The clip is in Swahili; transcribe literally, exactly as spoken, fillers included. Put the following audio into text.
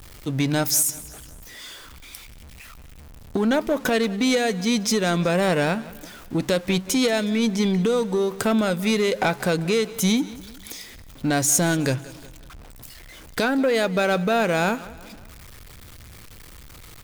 binafsi. Unapokaribia jiji la Mbarara, utapitia miji mdogo kama vile Akageti na Sanga. Kando ya barabara